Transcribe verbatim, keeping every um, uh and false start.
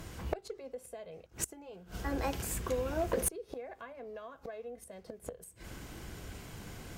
What should be the setting? Sanine. I'm at school. But see here, I am not writing sentences.